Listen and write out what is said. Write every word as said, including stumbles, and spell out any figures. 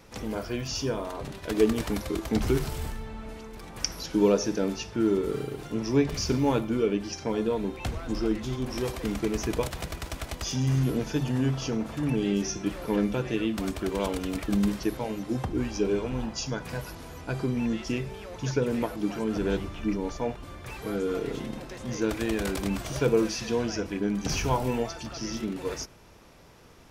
on a réussi à, à gagner contre, contre eux. Parce que voilà, c'était un petit peu... Euh, on jouait seulement à deux avec Extreme Rider, donc on jouait avec deux autres joueurs qu'on ne connaissait pas, qui ont fait du mieux qu'ils ont pu, mais c'était quand même pas terrible, donc euh, voilà, on ne communiquait pas en groupe. Eux, ils avaient vraiment une team à quatre à communiquer, tous la même marque de clan, ils avaient l'habitude de jouer ensemble. Euh, ils avaient euh, donc tous la balle obsidian, ils avaient même des surarmements speakeasy, donc voilà.